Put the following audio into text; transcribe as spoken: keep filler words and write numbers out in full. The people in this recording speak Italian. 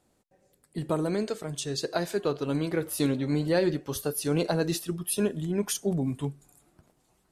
Il Parlamento francese ha effettuato la migrazione di un migliaio di postazioni alla distribuzione Linux Ubuntu.